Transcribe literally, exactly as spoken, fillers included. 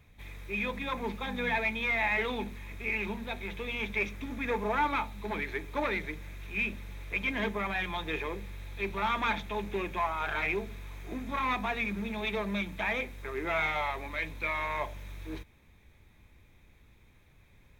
Y yo que iba buscando la avenida de la luz, y resulta que estoy en este estúpido programa. ¿Cómo dice? ¿Cómo dice? Sí, este no es el programa del Montesol, el programa más tonto de toda la radio. Un programa para disminuidos mentales. Pero oiga, un momento.